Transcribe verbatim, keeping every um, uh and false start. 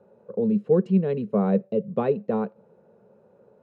for only fourteen ninety-five at Byte dot com.